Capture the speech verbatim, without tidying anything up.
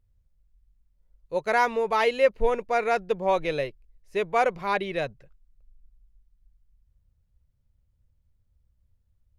ओकरा मोबाइले फोन पर रद्द भऽ गेलैक से बड़ भारी रद्द।